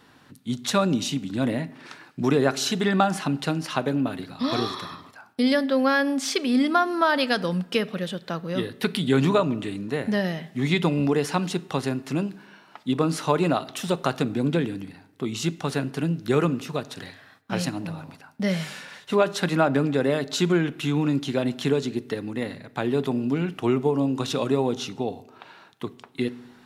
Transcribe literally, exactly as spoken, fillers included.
이천이십이 년에 무려 약 십일만 삼천사백 마리가 버려졌다고 합니다. 일 년 동안 십일만 마리가 넘게 버려졌다고요? 예, 특히 연휴가 문제인데 네. 유기동물의 삼십 퍼센트는 이번 설이나 추석 같은 명절 연휴에, 또 이십 퍼센트는 여름 휴가철에 발생한다고 합니다. 네. 휴가철이나 명절에 집을 비우는 기간이 길어지기 때문에 반려동물 돌보는 것이 어려워지고 또